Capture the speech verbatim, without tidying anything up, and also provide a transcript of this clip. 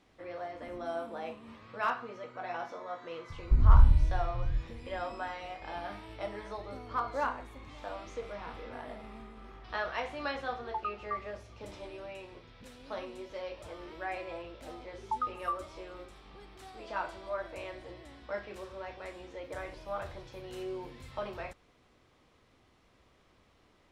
I realized I love like rock music, but I also love mainstream pop. So, you know, my uh, end result is pop rock. So I'm super happy about it. Um, I see myself in the future just continuing playing music and writing and just being able to reach out to more fans and more people who like my music. And I just want to continue honing my